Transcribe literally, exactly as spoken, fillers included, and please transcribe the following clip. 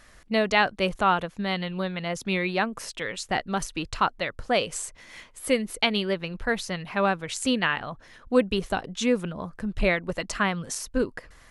No doubt they thought of men and women as mere youngsters that must be taught their place, since any living person, however senile, would be thought juvenile compared with a timeless spook.